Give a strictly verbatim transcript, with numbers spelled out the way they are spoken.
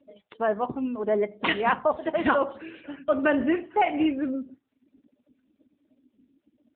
zwei Wochen oder letztes Jahr oder so. Und man sitzt da in diesem